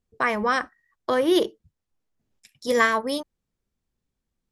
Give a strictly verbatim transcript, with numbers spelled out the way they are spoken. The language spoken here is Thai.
ไปว่าเอ้ยกีฬาวิ่ง